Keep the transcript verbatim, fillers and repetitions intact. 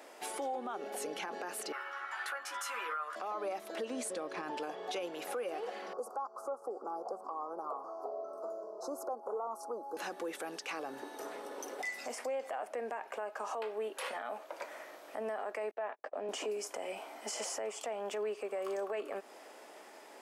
Four months in Camp Bastion. twenty-two-year-old R A F police dog handler Jamie Freer is back for a fortnight of R and R. She spent the last week with her boyfriend Callum. It's weird that I've been back like a whole week now and that I go back on Tuesday. It's just so strange. A week ago you were waiting